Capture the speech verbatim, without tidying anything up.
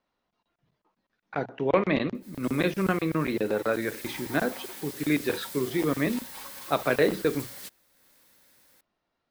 Actualment, només una minoria de radioaficionats utilitza exclusivament aparells de construcció.